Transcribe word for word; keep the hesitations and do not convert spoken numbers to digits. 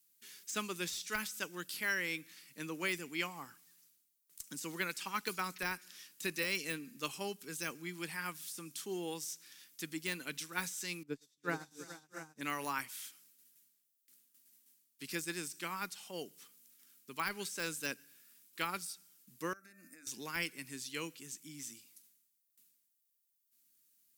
some of the stress that we're carrying in the way that we are. And so we're going to talk about that today, and the hope is that we would have some tools to begin addressing the stress in our life. Because it is God's hope. The Bible says that God's burden is light and his yoke is easy.